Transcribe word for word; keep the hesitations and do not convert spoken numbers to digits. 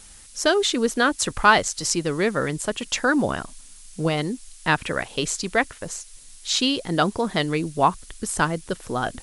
So she was not surprised to see the river in such a turmoil when, after a hasty breakfast, she and Uncle Henry walked beside the flood.